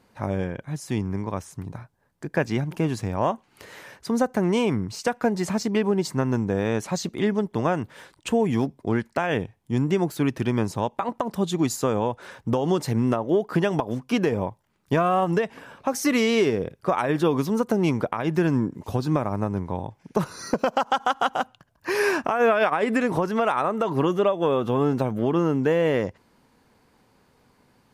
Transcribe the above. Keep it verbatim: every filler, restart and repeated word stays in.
잘 할 수 있는 것 같습니다. 끝까지 함께 해주세요. 솜사탕님, 시작한 지 사십일 분이 지났는데 사십일 분 동안 초육 올 딸 윤디 목소리 들으면서 빵빵 터지고 있어요. 너무 잼나고 그냥 막 웃기대요. 야, 근데 확실히 그거 알죠? 그 솜사탕님, 그 아이들은 거짓말 안 하는 거. 아유, 아이들은 거짓말을 안 한다고 그러더라고요. 저는 잘 모르는데